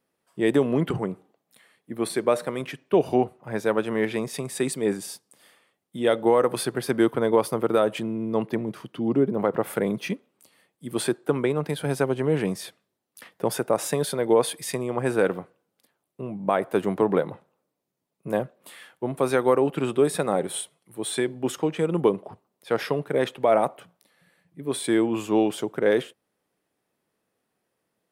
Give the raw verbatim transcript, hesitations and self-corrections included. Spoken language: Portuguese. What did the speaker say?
E aí deu muito ruim. E você basicamente torrou a reserva de emergência em seis meses. E agora você percebeu que o negócio, na verdade, não tem muito futuro, ele não vai para frente. E você também não tem sua reserva de emergência. Então você está sem o seu negócio e sem nenhuma reserva. Um baita de um problema, né? Vamos fazer agora outros dois cenários. Você buscou dinheiro no banco. Você achou um crédito barato e você usou o seu crédito